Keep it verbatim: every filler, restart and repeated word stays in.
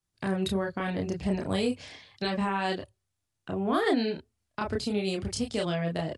um, to work on independently. And I've had a one opportunity in particular that